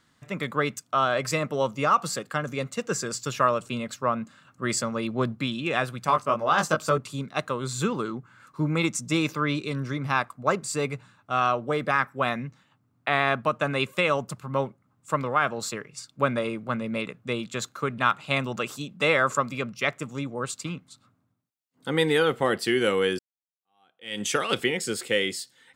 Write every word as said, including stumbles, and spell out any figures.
I think a great uh, example of the opposite, kind of the antithesis to Charlotte Phoenix run recently would be, as we talked about in the last episode, Team Echo Zulu, who made it to day three in DreamHack Leipzig uh, way back when, uh, but then they failed to promote from the Rivals series when they when they made it. They just could not handle the heat there from the objectively worst teams. I mean, the other part too, though, is uh, in Charlotte Phoenix's case,